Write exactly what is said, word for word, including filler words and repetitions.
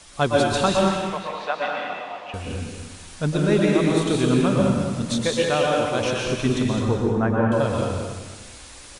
I was tightly cross-examined, and the lady understood in a moment and sketched out what I should put into my book when I got home.